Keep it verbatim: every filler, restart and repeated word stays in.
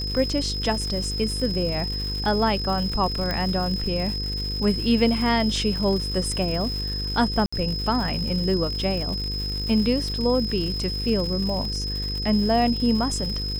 British justice is severe, alike on pauper and on peer. With even hand she holds the scale, a thumping fine in lieu of jail. Induced Lord B to feel remorse, and learn he mustn't